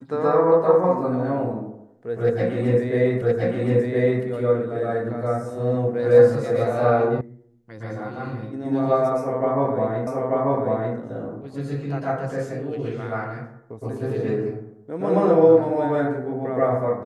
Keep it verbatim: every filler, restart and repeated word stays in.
Então, tá faltando, né? Um, preste aqui respeito, preste aqui respeito, que olhe pela educação, preste sociedade. E Exatamente. não vá lá só pra roubar, hein? Só pra roubar, então. Coisas que tá acontecendo hoje lá, né? Com Com certeza. certeza. Meu Meu mano, mano, eu eu vou vou, vou, vou, vou, vou pra faculdade.